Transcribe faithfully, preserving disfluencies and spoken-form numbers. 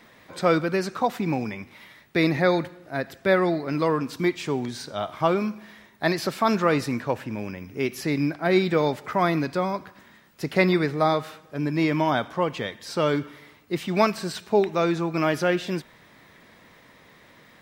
October, there's a coffee morning being held at Beryl and Lawrence Mitchell's uh, home, and it's a fundraising coffee morning. It's in aid of Cry in the Dark, To Kenya with Love, and the Nehemiah Project. So if you want to support those organisations,